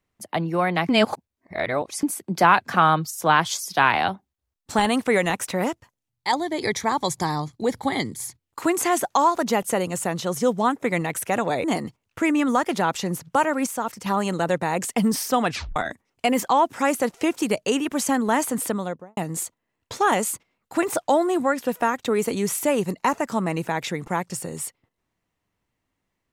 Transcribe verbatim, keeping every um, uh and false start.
on your next dot com slash style. Planning for your next trip? Elevate your travel style with Quince. Quince has all the jet-setting essentials you'll want for your next getaway. Premium luggage options, buttery soft Italian leather bags, and so much more. And is all priced at fifty to eighty percent less than similar brands. Plus, Quince only works with factories that use safe and ethical manufacturing practices.